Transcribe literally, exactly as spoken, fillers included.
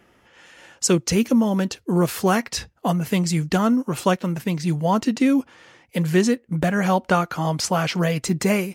So take a moment, reflect on the things you've done, reflect on the things you want to do, and visit betterhelp.com slash Ray today